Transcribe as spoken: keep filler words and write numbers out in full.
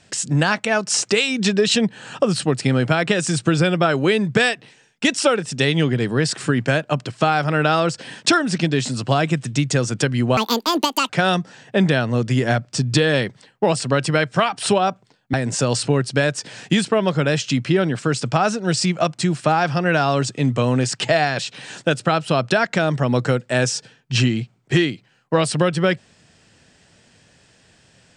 Knockout Stage edition of the Sports Gambling Podcast is presented by WynnBET. Get started today and you'll get a risk-free bet up to five hundred dollars. Terms and conditions apply. Get the details at W Y N bet dot com and download the app today. We're also brought to you by PropSwap. Buy and sell sports bets. Use promo code S G P on your first deposit and receive up to five hundred dollars in bonus cash. That's prop swap dot com, promo code S G P. We're also brought to you by